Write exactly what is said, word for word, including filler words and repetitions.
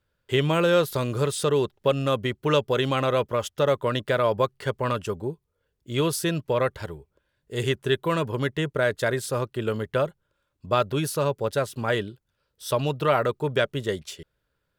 ହିମାଳୟ ସଂଘର୍ଷରୁ ଉତ୍ପନ୍ନ ବିପୁଳ ପରିମାଣର ପ୍ରସ୍ତରକଣିକାର ଅବକ୍ଷେପଣ ଯୋଗୁ ଇଓସିନ୍ ପରଠାରୁ ଏହି ତ୍ରିକୋଣଭୂମିଟି ପ୍ରାୟ ଚାରିଶହ କିଲୋମିଟର ବା ଦୁଇଶହ ପଚାଶ ମାଇଲ ସମୁଦ୍ର ଆଡ଼କୁ ବ୍ୟାପିଯାଇଛି ।